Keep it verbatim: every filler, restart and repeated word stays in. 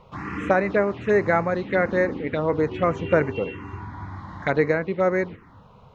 সানিটা হচ্ছে গামারি কাঠের, এটা হবে ছয় সুতার ভিতরে। কাঠের গ্যারান্টি পাবেন